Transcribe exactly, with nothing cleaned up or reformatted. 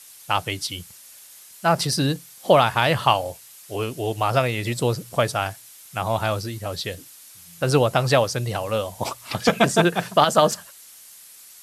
搭飞机。那其实后来还好，我我马上也去做快筛，然后还有是一条线，但是我当下我身体好热哦，好像是发烧